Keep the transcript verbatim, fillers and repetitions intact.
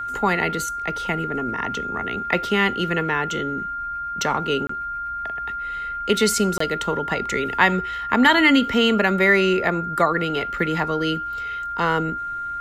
point, I just, I can't even imagine running. I can't even imagine jogging. It just seems like a total pipe dream. I'm, I'm not in any pain, but I'm very, I'm guarding it pretty heavily. Um,